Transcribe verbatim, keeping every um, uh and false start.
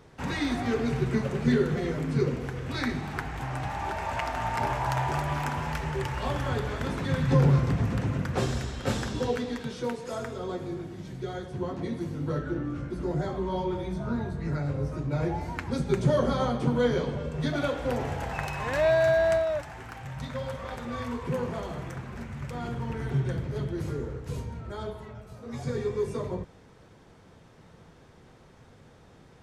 Please give Mister Duke Premier a hand too. Please. All right, now let's get it going. Before we get the show started, I'd like to introduce you guys to our music director who's going to handle all of these grooves behind us tonight, Mister Turhan Terrell. Give it up for him. Yeah. He goes by the name of Turhan. You find him on the internet everywhere. Now, let me tell you a little something.